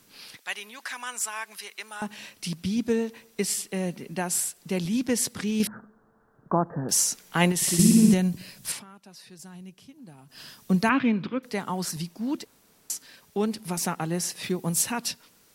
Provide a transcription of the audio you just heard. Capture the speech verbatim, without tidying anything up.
Bei den Newcomern sagen wir immer, die Bibel ist äh, das, der Liebesbrief Gottes, eines liebenden Vaters für seine Kinder. Und darin drückt er aus, wie gut er ist und was er alles für uns hat.